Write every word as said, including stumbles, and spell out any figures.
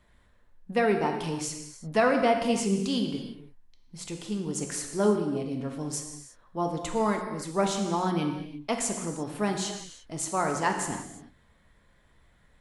Very bad case. Very bad case indeed. Mister King was exploding at intervals, while the torrent was rushing on in execrable French as far as accent.